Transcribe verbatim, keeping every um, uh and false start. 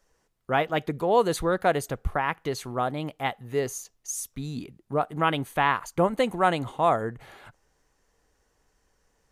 right? Like the goal of this workout is to practice running at this speed, r- running fast. Don't think running hard.